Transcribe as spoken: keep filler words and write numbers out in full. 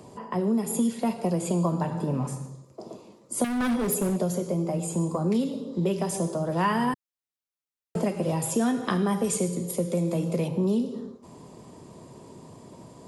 algunas cifras que recién compartimos. Son más de ciento setenta y cinco mil becas otorgadas. Nuestra creación a más de setenta y tres mil